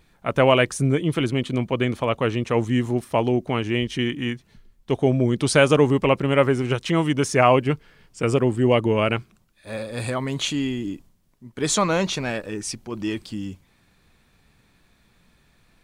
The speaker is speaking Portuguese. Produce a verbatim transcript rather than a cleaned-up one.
Até o Alex, infelizmente, não podendo falar com a gente ao vivo, falou com a gente e tocou muito. O César ouviu pela primeira vez, eu já tinha ouvido esse áudio, César ouviu agora. É, é realmente impressionante, né, esse poder que,